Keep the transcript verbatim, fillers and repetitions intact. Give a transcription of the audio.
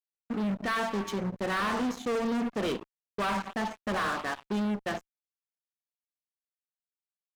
puntate centrali sono tre: Quarta Strada, Quinta